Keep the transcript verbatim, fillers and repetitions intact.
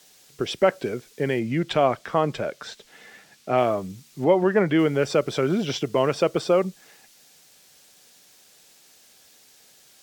perspective in a Utah context. Um, what we're going to do in this episode, this is just a bonus episode.